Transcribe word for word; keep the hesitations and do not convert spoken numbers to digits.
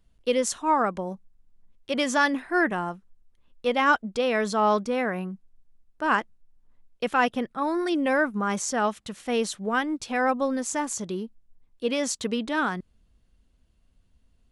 It is horrible. It is unheard of. It outdares all daring. But if I can only nerve myself to face one terrible necessity, it is to be done.